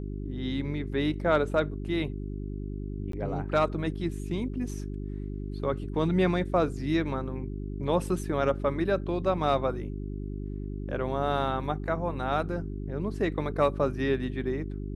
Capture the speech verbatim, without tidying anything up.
E me veio, cara, sabe o quê? Diga lá. Um prato meio que simples, só que quando minha mãe fazia, mano, nossa senhora, a família toda amava ali. Era uma macarronada, eu não sei como é que ela fazia ali direito.